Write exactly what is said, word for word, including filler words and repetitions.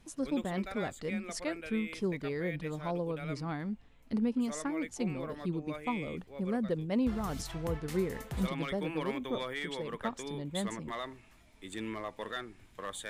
His little band collected, scared through Killdeer into the hollow of his arm, and making a silent signal that he would be followed, he led them many rods toward the rear, into the bed of the little brook which they had crossed in advancing. Izin melaporkan proses